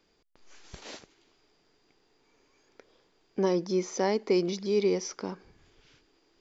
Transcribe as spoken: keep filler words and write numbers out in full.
найди сайт эйч ди резка